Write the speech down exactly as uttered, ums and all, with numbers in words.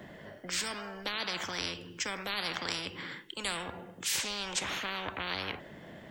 dramatically, dramatically, you know, change how I